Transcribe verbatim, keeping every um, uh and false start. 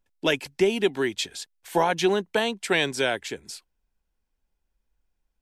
like data breaches, fraudulent bank transactions.